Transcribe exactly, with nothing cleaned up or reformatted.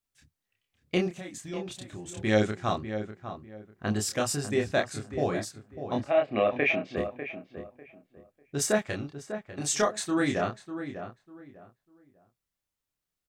indicates the obstacles to be overcome, and discusses the effects of poise on personal efficiency. The second instructs the reader